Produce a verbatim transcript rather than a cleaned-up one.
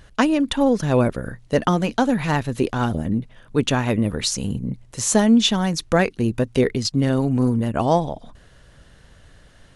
I am told, however, that on the other half of the island, which I have never seen, the sun shines brightly, but there is no moon at all.